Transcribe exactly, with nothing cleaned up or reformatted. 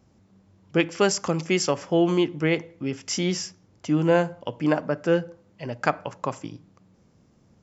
breakfast consists of wholemeal bread with cheese tuna or peanut butter and a cup of coffee